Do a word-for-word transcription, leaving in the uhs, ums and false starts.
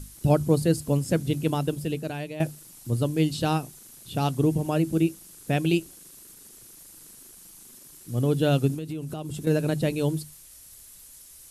Thought process concept जिनके माध्यम से लेकर आया गया है। मुजम्मिल शाह, शाह ग्रुप, हमारी पूरी फैमिली, मनोज गुदमे जी, उनका हम शुक्रिया अदा करना चाहेंगे। ओम